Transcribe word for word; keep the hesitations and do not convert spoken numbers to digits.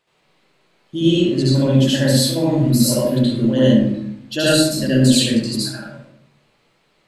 He is going to transform himself into the wind just to demonstrate his power.